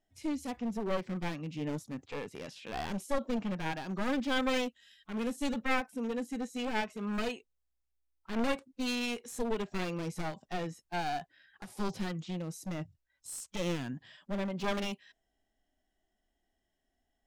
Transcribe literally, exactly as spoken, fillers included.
two seconds away from buying a Geno Smith jersey yesterday. I'm still thinking about it. I'm going to Germany. I'm going to see the Bucs. I'm going to see the Seahawks. It might, I might be solidifying myself as uh, a full-time Geno Smith stan when I'm in Germany.